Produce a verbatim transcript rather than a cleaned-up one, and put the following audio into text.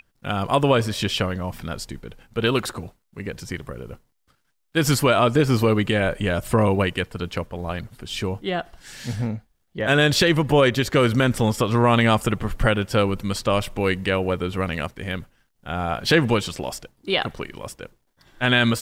Um, otherwise, it's just showing off, and that's stupid. But it looks cool. We get to see the Predator. This is where uh, this is where we get yeah throwaway get to the chopper line for sure. Yep. Mm-hmm. Yeah. And then Shaver Boy just goes mental and starts running after the Predator with Mustache Boy Gale Weathers running after him. Uh, Shaver Boy's just lost it. Yeah. Completely lost it. And then